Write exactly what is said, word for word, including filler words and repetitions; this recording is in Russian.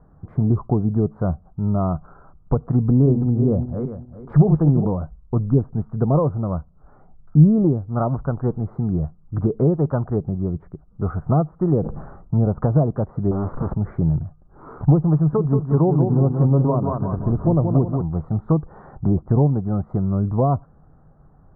очень легко ведется на потребление, чего бы то ни было, от девственности до мороженого, или нравы в конкретной семье, где этой конкретной девочке до шестнадцати лет не рассказали, как себя вести с мужчинами. восемь восемьсот двести ровно девяносто семь ноль два, наш номер телефона восемь восемьсот двести ровно девяносто семь ноль два.